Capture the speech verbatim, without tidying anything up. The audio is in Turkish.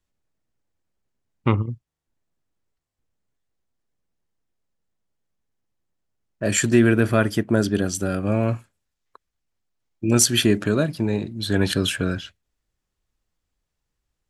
Hı hı. Ya şu devirde fark etmez biraz daha ama nasıl bir şey yapıyorlar ki, ne üzerine çalışıyorlar?